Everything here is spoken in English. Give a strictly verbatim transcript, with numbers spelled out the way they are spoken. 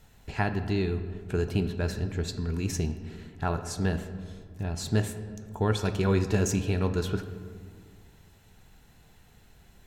had to do for the team's best interest in releasing Alex Smith. Uh, Smith, of course, like he always does, he handled this with